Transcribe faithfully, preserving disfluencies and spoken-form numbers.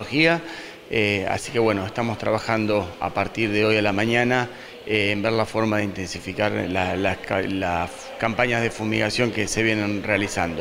Eh, así que bueno, estamos trabajando a partir de hoy a la mañana eh, en ver la forma de intensificar la, la, las campañas de fumigación que se vienen realizando.